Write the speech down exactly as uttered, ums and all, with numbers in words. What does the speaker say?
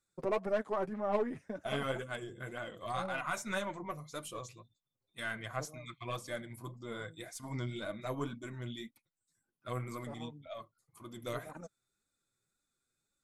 البطولات بتاعتكم قديمه قوي. ايوه دي حقيقة دي حقيقة. انا حاسس ان هي المفروض ما تحسبش اصلا، يعني حاسس ان خلاص يعني المفروض يحسبوه من ال- من اول البريمير ليج، اول النظام الجديد بقى المفروض يبداوا احنا